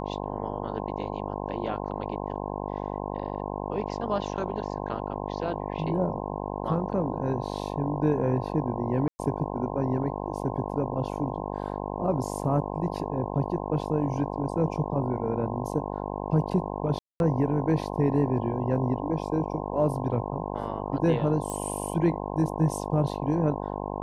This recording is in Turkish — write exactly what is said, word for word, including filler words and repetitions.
yapmıştım ama ona da bir deneyeyim, hatta iyi aklıma getirdim. Ee, o ikisine başvurabilirsin kankam. Güzel bir şey. Ya kankam e, şimdi e, şey dedi, yemek sepeti dedi. Ben yemek sepetine başvurdum. Abi saatlik e, paket başına ücreti mesela çok az veriyor herhalde. Mesela paket başına yirmi beş T L veriyor. Yani yirmi beş T L çok az bir rakam. Aa, Bir de hadi ya. hani sürekli de sipariş giriyor. Yani